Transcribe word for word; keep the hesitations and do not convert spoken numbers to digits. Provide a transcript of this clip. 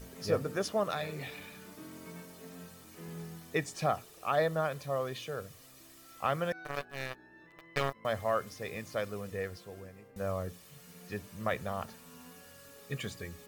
So, yeah. But this one, I, it's tough. I am not entirely sure. I'm gonna go with my heart and say Inside Llewyn Davis will win, even though I it might not. Interesting.